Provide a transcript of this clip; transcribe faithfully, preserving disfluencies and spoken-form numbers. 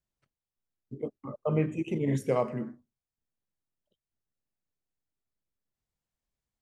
Un métier qui n'existera plus.